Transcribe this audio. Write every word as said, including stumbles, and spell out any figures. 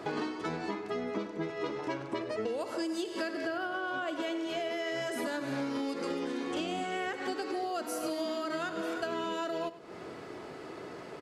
Ох, никогда я не забуду этот год сорок второй.